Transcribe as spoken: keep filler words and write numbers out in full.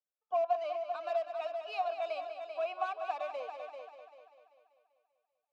போவது அமரர் கல்கி அவர்களின் பொய்மான் கரடு.